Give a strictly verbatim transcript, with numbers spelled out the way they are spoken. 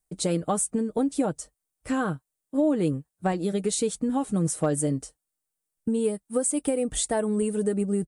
Jane Austen und J K Rowling, weil ihre Geschichten hoffnungsvoll sind. Mia, você quer emprestar um livro da biblioteca?